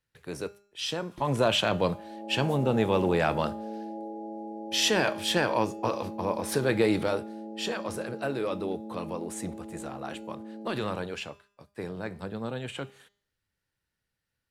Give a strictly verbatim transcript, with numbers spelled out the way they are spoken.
között sem hangzásában, sem mondani valójában, se, se a, a, a szövegeivel, se az előadókkal való szimpatizálásban. Nagyon aranyosak, tényleg nagyon aranyosak.